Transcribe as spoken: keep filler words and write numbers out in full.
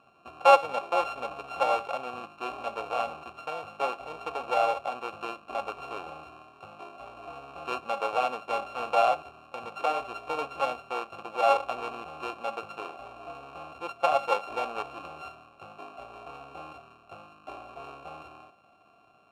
causing a portion of the charge underneath gate number one to transfer into the well under gate number two. Gate number one is then turned off, and the charge is fully transferred to the well underneath gate number two. This process then repeats.